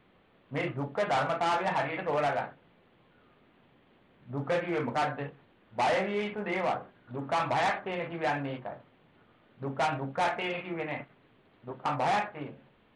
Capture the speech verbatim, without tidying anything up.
මේ දුක්ඛ ධර්මතාවය හරියට තෝරා ගන්න. දුක්ඛ කියේ මොකද්ද? බය විය යුතු දේවල්. දුක්ඛම් බයක් තියෙන කියන්නේ ඒකයි. දුක්ඛම් දුක්ඛතේ කිව්වේ නෑ. දුක්ඛම් බයක් තියෙන.